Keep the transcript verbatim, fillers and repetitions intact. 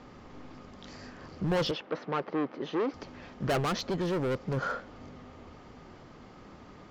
Можешь посмотреть жизнь домашних животных.